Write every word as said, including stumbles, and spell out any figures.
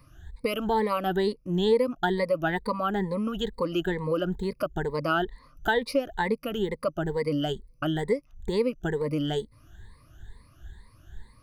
பெரும்பாலானவை நேரம் அல்லது வழக்கமான நுண்ணுயிர் கொல்லிகள் மூலம் தீர்க்கப்படுவதால் கல்ச்சர் அடிக்கடி எடுக்கப்படுவதில்லை அல்லது தேவைப்படுவதில்லை.